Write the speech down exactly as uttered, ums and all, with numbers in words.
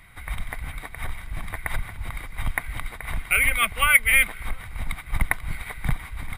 Gotta get my flag, man.